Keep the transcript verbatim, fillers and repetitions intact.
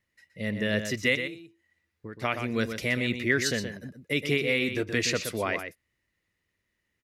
And uh, today we're talking with Cami Pearson, a k a the Bishop's Wife.